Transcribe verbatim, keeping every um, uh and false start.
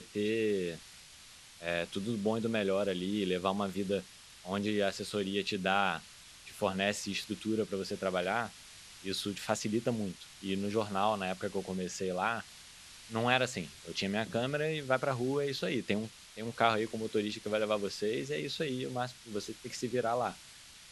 ter é, tudo do bom e do melhor ali, levar uma vida onde a assessoria te dá, te fornece estrutura para você trabalhar, isso te facilita muito. E no jornal, na época que eu comecei lá, não era assim. Eu tinha minha câmera e vai pra rua, é isso aí. Tem um, tem um carro aí com motorista que vai levar vocês, é isso aí. O máximo, você tem que se virar lá.